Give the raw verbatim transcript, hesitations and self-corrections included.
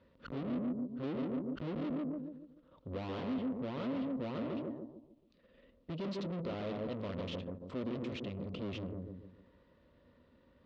Why, why, why? Begins to be dyed and varnished for the interesting occasion.